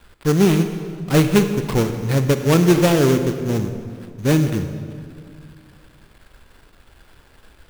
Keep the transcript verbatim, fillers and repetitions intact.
For me, I hate the court and have but one desire at this moment, vengeance.